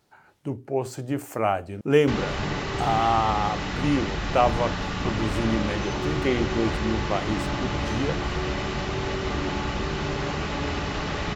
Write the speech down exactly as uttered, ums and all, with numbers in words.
do poço de Frade. Lembra, a Prio estava produzindo em média trinta e dois mil barris por dia.